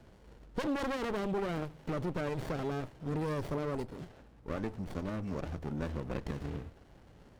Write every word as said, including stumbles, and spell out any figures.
kon morgo rabambula platuta inshallah morgo assalamu alaikum wa alaikum salam wa rahmatullahi wa barakatuh.